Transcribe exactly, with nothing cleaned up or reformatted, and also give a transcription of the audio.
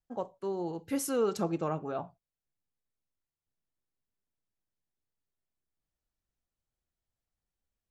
것도 필수적이더라고요.